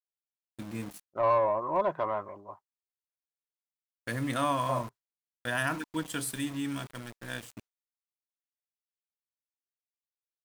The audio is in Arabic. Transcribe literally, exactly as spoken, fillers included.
في الجيمز. اه وانا كمان والله. فاهمني؟ اه اه يعني عندك ويتشر ثري دي ما كملتهاش.